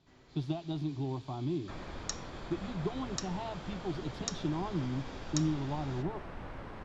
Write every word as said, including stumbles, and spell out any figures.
because that doesn't glorify me. But you're going to have people's attention on you when you're in a lot of the work.